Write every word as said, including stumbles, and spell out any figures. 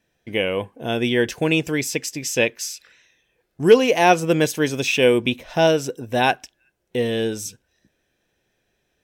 ago, uh, the year twenty-three sixty-six, really adds to the mysteries of the show because that is